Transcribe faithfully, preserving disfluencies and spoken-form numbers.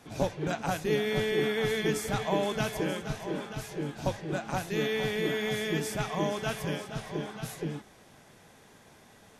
حب علی سعادت، حب علی سعادت.